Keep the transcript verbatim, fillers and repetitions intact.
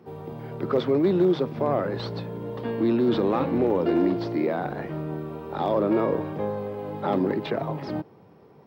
Because when we lose a forest, we lose a lot more than meets the eye. I ought to know. I'm Ray Charles.